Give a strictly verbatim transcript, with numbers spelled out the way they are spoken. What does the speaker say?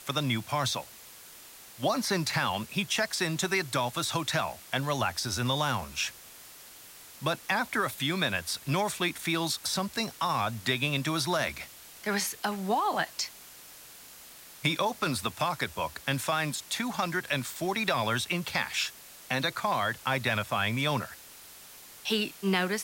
for the new parcel. Once in town, he checks into the Adolphus Hotel and relaxes in the lounge. But after a few minutes, Norfleet feels something odd digging into his leg. There was a wallet. He opens the pocketbook and finds two hundred forty dollars in cash and a card identifying the owner. He noticed